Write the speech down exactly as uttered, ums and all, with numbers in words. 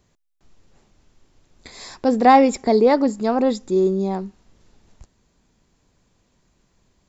поздравить коллегу с днем рождения